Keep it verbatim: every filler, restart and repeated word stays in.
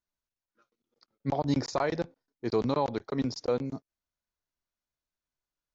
Morningside est au nord de Commiston.